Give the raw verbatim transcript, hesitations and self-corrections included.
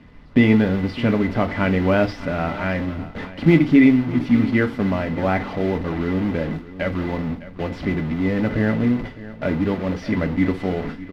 Being uh, this channel, We Talk Kanye West, uh, I'm communicating with you here from my black hole of a room that everyone wants me to be in, apparently. Uh, you don't want to see my beautiful